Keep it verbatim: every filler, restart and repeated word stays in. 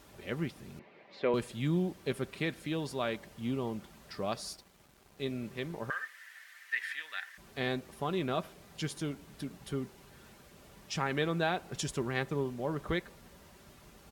everything. So if you, if a kid feels like you don't trust in him or her, they feel that. And funny enough, just to, to, to chime in on that, just to rant a little more real quick,